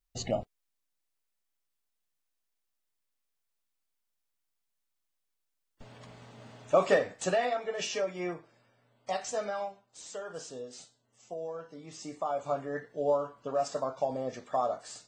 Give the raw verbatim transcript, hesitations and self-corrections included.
Let's go. Okay, today I'm going to show you X M L services for the U C five hundred or the rest of our Call Manager products.